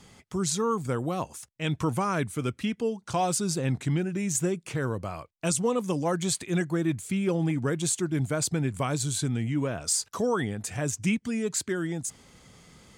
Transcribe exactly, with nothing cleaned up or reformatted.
preserve their wealth, and provide for the people, causes, and communities they care about. As one of the largest integrated fee-only registered investment advisors in the U S, Corient has deeply experienced